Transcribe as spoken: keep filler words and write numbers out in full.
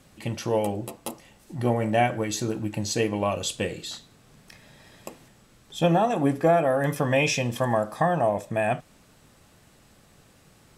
control going that way so that we can save a lot of space. So now that we've got our information from our Karnaugh map,